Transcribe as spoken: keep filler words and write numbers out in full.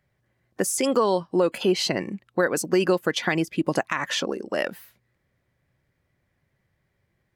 the single location where it was legal for Chinese people to actually live.